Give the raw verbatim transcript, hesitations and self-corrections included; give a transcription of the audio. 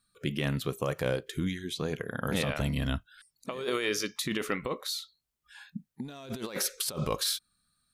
begins with like a two years later or yeah. something, you know. Oh, is it two different books? No, there's like sub books.